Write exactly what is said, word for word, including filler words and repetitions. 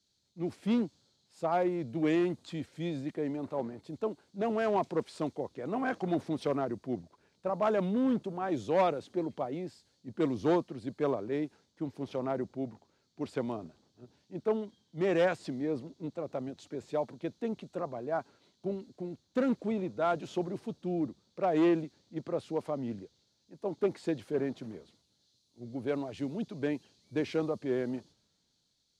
no fim, sai doente física e mentalmente. Então, não é uma profissão qualquer, não é como um funcionário público. Trabalha muito mais horas pelo país e pelos outros e pela lei que um funcionário público por semana. Então, merece mesmo um tratamento especial, porque tem que trabalhar com, com tranquilidade sobre o futuro, para ele e para a sua família. Então, tem que ser diferente mesmo. O governo agiu muito bem, deixando a P M